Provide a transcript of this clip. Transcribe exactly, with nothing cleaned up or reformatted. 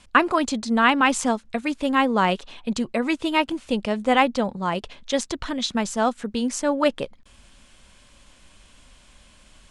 I'm going to deny myself everything I like and do everything I can think of that I don't like just to punish myself for being so wicked.